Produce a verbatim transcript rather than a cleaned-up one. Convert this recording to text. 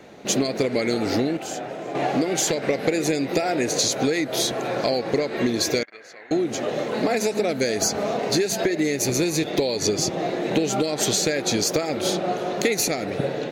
Continuar trabalhando juntos, não só para apresentar estes pleitos ao próprio Ministério da Saúde, mas através de experiências exitosas dos nossos sete estados, quem sabe